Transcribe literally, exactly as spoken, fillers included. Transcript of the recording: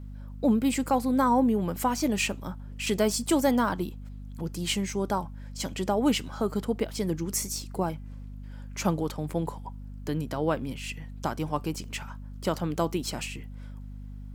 我们必须告诉娜奥米我们发现了什么，史黛西就在那里。我低声说道，想知道为什么赫克托表现得如此奇怪。穿过通风口，等你到外面时，打电话给警察，叫他们到地下室。